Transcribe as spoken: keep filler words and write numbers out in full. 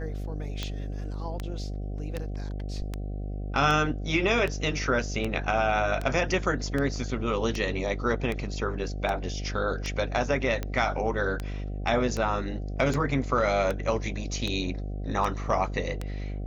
formation, and I'll just leave it at that. Um, you know, it's interesting. Uh, I've had different experiences with religion. You know, I grew up in a conservative Baptist church, but as I get got older, I was um I was working for a L G B T nonprofit,